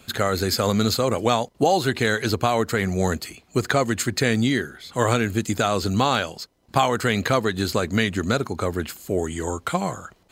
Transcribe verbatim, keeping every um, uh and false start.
cars they sell in Minnesota. Well, Walser Care is a powertrain warranty with coverage for ten years or one hundred fifty thousand miles. Powertrain coverage is like major medical coverage for your car.